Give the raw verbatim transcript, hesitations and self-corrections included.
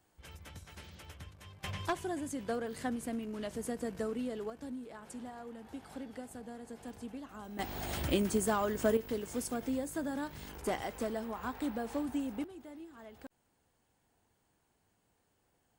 أفرزت الدورة الخامسة من منافسات الدوري الوطني اعتلاء أولمبيك خريبكا صدارة الترتيب العام. انتزاع الفريق الفوسفاتي الصدارة تأتى له عقب فوزه بميدانه على الكوكب